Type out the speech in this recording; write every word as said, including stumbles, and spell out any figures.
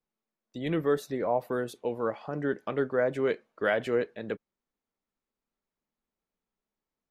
The university offers over a hundred undergraduate, graduate, and